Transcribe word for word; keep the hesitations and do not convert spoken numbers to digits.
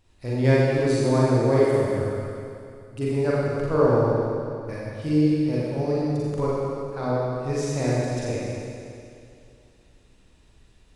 And yet he was going away from her, giving up the pearl that he had only to put out his hand to take.